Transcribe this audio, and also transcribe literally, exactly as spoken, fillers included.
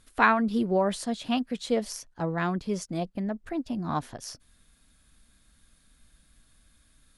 found he wore such handkerchiefs around his neck in the printing office.